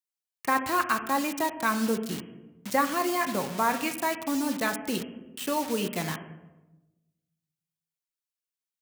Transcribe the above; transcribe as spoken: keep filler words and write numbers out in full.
ᱠᱟᱛᱷᱟ ᱟᱠᱟᱞᱮᱪᱟ ᱠᱟᱱᱫᱚᱠᱤ, ᱡᱟᱦᱟᱸ ᱨᱮᱭᱟᱜ ᱫᱚ ᱵᱟᱨᱜᱮᱥᱟᱭ ᱠᱷᱚᱱ ᱦᱚᱸ ᱡᱟᱹᱥᱛᱤ ᱥᱳ ᱦᱩᱭ ᱟᱠᱟᱱᱟ ᱾